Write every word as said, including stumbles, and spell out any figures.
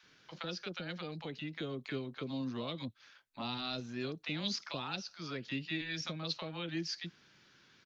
Confesso que eu também falei um pouquinho que eu, que, eu, que eu não jogo, mas eu tenho uns clássicos aqui que são meus favoritos, que